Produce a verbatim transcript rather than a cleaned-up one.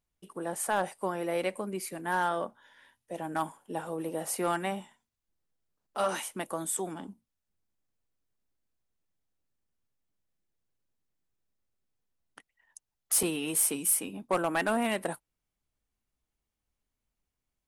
películas, ¿sabes? Con el aire acondicionado, pero no, las obligaciones, ay, me consumen. Sí, sí, sí, por lo menos en el transcurso